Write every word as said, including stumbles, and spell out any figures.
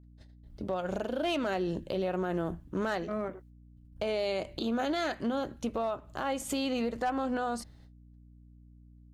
Tipo, re mal el hermano, mal. Oh. Eh, y Mana, no, tipo, ay, sí, divirtámonos.